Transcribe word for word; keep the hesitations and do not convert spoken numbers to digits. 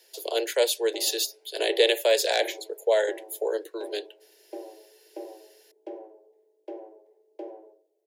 of untrustworthy systems and identifies actions required for improvement.